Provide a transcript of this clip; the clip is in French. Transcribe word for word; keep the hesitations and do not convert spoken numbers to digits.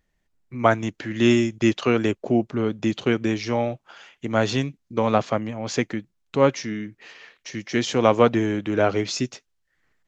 manipuler, détruire les couples, détruire des gens. Imagine, dans la famille, on sait que toi, tu, tu, tu es sur la voie de, de la réussite.